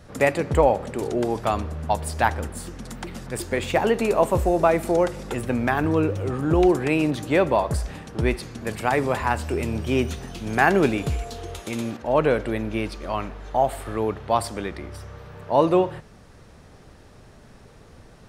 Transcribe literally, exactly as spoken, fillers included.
better torque to overcome obstacles. The speciality of a four by four is the manual low-range gearbox, which the driver has to engage manually in order to engage on off-road possibilities. Although